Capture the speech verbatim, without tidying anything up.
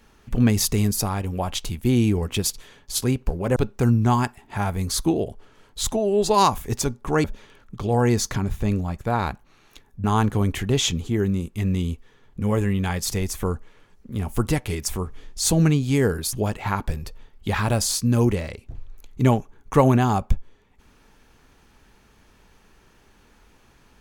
People may stay inside and watch T V or just sleep or whatever, but they're not having school. School's off. It's a great, glorious kind of thing like that. An ongoing tradition here in the in the northern United States for, you know, for decades, for so many years. What happened? You had a snow day. You know, growing up,